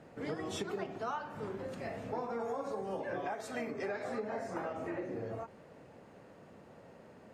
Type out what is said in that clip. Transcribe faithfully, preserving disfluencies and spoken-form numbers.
Really? It smells like dog food. That's good. Well, there was a little. It actually, it actually has some.